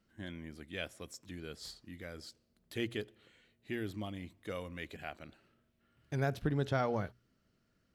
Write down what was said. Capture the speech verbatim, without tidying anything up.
And he's like, yes, let's do this. You guys take it. Here's money. Go and make it happen. And that's pretty much how it went.